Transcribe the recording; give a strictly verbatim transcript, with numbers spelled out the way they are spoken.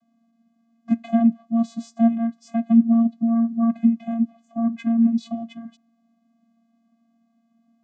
The camp was a standard Second World War working camp for German soldiers.